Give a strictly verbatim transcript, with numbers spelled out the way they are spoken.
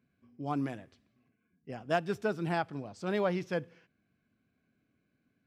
One minute. Yeah, that just doesn't happen well. So anyway, he said,